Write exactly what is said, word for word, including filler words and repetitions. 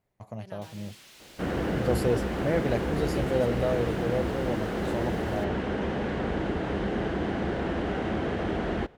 conectados con ellos. Entonces, medio que la excusa siempre era de un lado y del otro, bueno, somos como